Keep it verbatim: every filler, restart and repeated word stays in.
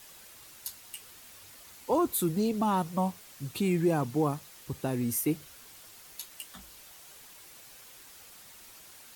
Otu n'ime anọ nke iri abụọ pụtara ise.